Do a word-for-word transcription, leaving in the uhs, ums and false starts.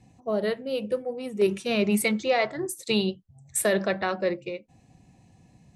Horror में एक दो मूवीज देखे हैं, रिसेंटली आया था ना स्त्री, सरकटा करके।